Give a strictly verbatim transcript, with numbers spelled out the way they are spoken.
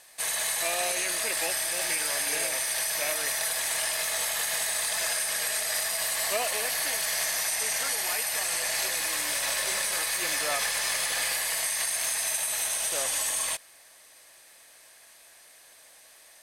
Uh, yeah, we put a volt, voltmeter on the uh, battery. Well, it actually, we turn the lights on it so the uh, engine R P M drops. So.